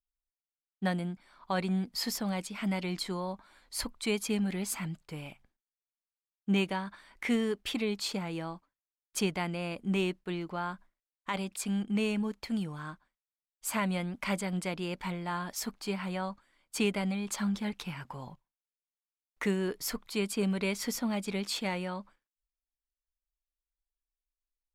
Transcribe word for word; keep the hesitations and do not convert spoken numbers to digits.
너는 어린 수송아지 하나를 주어 속죄 제물을 삼되 내가 그 피를 취하여 제단의 네 뿔과 아래층 네 모퉁이와 사면 가장자리에 발라 속죄하여 제단을 정결케 하고 그 속죄 제물의 수송아지를 취하여